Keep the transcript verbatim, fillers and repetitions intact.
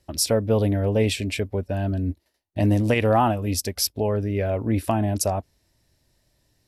start building a relationship with them, and and then later on at least explore the uh, refinance op.